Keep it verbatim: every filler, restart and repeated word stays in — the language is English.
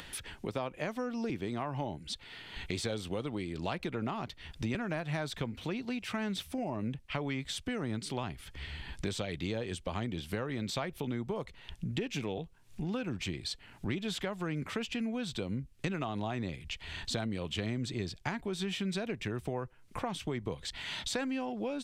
without ever leaving our homes. He says whether we like it or not, the internet has completely transformed how we experience life. This idea is behind his very insightful new book, Digital Liturgies, Rediscovering Christian Wisdom in an Online Age. Samuel James is acquisitions editor for Crossway Books. Samuel, was